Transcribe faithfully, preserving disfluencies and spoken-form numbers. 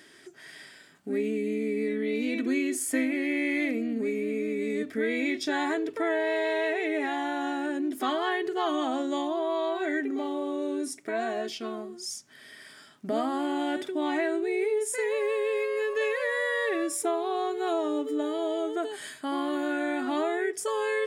We read, we sing, we preach and pray, and find the Lord most precious. But while we sing this song of love, our hearts are